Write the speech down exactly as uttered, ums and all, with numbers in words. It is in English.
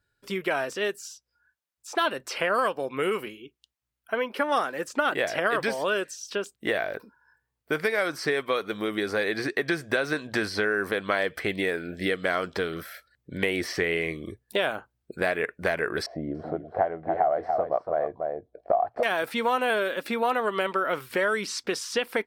with you guys. It's it's not a terrible movie. I mean, come on, it's not yeah, terrible. It just, it's just yeah. The thing I would say about the movie is that it just, it just doesn't deserve, in my opinion, the amount of naysaying yeah. that it that it receives. Would kind of be how I sum up my, my thoughts. Yeah, if you wanna if you wanna remember a very specific